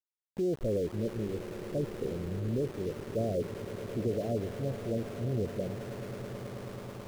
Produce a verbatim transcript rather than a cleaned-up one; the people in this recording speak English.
Schoolfellows met me with spiteful and merciless gibes because I was not like any of them.